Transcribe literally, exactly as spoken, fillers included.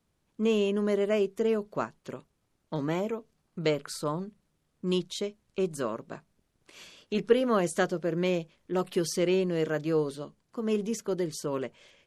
Ne enumererei tre o quattro: Omero, Bergson, Nietzsche e Zorba. Il primo è stato per me l'occhio sereno e radioso, come il disco del sole,